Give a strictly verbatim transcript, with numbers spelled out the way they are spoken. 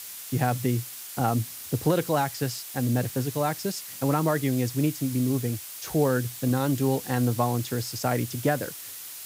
You have the um, the political axis and the metaphysical axis. And what I'm arguing is we need to be moving toward the non-dual and the voluntarist society together.